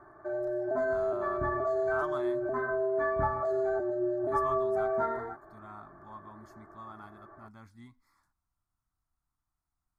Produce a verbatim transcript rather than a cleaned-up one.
Ale nezvládol zákrutu, ktorá bola veľmi šmiklava na, na daždi.